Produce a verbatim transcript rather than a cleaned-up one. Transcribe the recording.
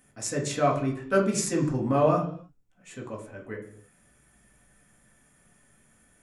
I said sharply, "Don't be simple, Moa." I shook off her grip.